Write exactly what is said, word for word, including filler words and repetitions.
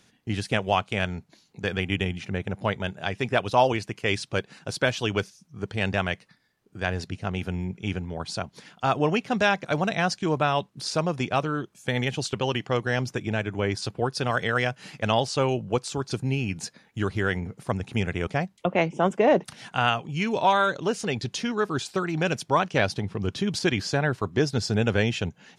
You just can't walk in. They, they do need you to make an appointment. I think that was always the case, but especially with the pandemic, that has become even even more so. Uh, when we come back, I want to ask you about some of the other financial stability programs that United Way supports in our area, and also what sorts of needs you're hearing from the community, okay? Okay, sounds good. Uh, you are listening to Two Rivers thirty Minutes, broadcasting from the Tube City Center for Business and Innovation